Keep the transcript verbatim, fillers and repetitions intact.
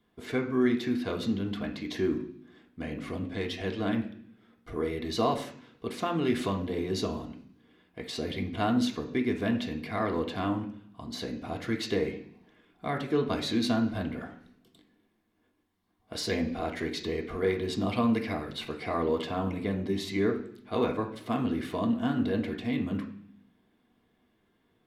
February two thousand twenty-two. Main front page headline: Parade is off, but Family Fun Day is on. Exciting plans for big event in Carlow Town on Saint Patrick's Day. Article by Suzanne Pender. A Saint Patrick's Day parade is not on the cards for Carlow Town again this year. However, family fun and entertainment